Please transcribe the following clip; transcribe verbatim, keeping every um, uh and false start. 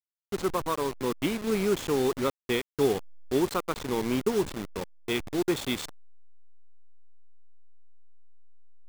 バファローズのリーグ優勝を祝って今日大阪市の御堂筋と神戸市